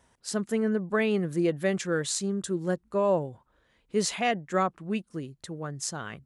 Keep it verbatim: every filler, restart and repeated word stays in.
Something in the brain of the adventurer seemed to let go. His head dropped weakly to one side.